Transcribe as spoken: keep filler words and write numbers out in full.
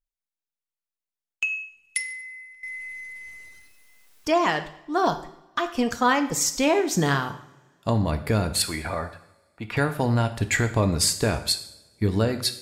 Dad, look, I can climb the stairs now. Oh my God, sweetheart. Be careful not to trip on the steps. Your legs